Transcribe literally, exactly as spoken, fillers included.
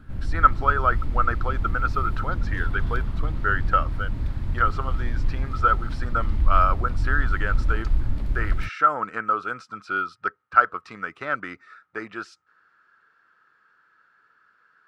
Seen them play like when they played the Minnesota Twins here. They played the Twins very tough, and you know, some of these teams that we've seen them uh, win series against, they've they've shown in those instances the type of team they can be. They just